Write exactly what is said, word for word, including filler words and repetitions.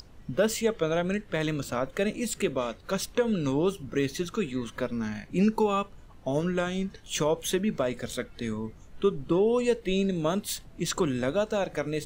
दस या पंद्रह मिनट पहले मसाज करें। इसके बाद कस्टम नोज ब्रेसेस को यूज़ करना है। इनको आप ऑनलाइन शॉप से भी बाई कर सकते हो। तो दो या तीन मंथ्स इसको लगातार करने